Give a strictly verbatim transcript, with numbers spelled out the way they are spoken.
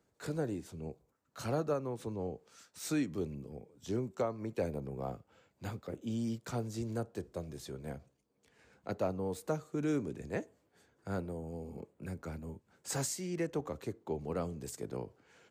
かなりその体のその水分の循環みたいなのがなんかいい感じになってったんですよね。あとあのスタッフルームでね、あのなんかあの差し入れとか結構もらうんですけど、